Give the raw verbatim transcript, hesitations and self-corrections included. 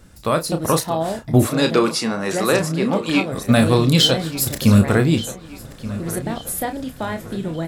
Ситуація просто був недооцінений Зеленський, ну і найголовніше, все-таки ми праві.